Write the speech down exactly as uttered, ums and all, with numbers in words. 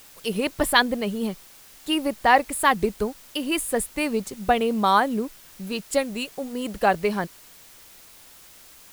ਇਹ ਪਸੰਦ ਨਹੀਂ ਹੈ ਕੀ ਵਿਤਰਕ ਸਾਡੇ ਤੋਂ ਇਹ ਸਸਤੇ ਵਿੱਚ ਬਣੇ ਮਾਲ ਨੂੰ ਵੇਚਣ ਦੀ ਉਮੀਦ ਕਰਦੇ ਹਨ।